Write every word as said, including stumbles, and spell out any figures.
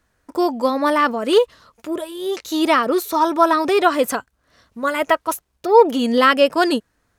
को गमलाभरि पुरै किराहरू सलबलाउँदै रहेछ। मलाई त कस्तो घिन लागेको नि।